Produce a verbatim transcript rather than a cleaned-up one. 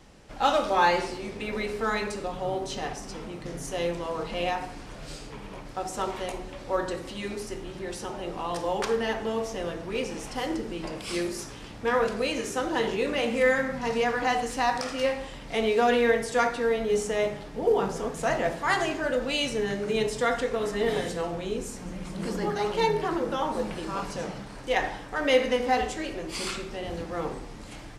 Otherwise, you'd be referring to the whole chest. If you can say lower half of something, or diffuse, if you hear something all over that lobe, say like wheezes tend to be diffuse. Remember with wheezes, sometimes you may hear, have you ever had this happen to you? And you go to your instructor and you say, oh, I'm so excited, I finally heard a wheeze, and then the instructor goes in and there's no wheeze. Because well, they can come and go with people too. Yeah, or maybe they've had a treatment since you've been in the room.